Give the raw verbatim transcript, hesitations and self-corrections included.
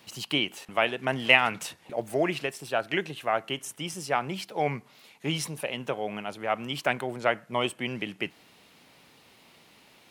richtig geht, weil man lernt. Obwohl ich letztes Jahr glücklich war, geht es dieses Jahr nicht um Riesenveränderungen. Also wir haben nicht angerufen und gesagt, neues Bühnenbild bitte.